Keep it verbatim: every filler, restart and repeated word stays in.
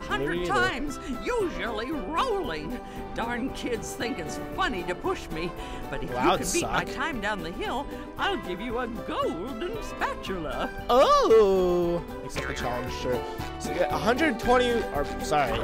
Hundred times, usually rolling. Darn kids think it's funny to push me, but if wow, you can beat suck. my time down the hill, I'll give you a golden spatula. Oh! Except the challenge shirt. So you get one hundred twenty, or sorry.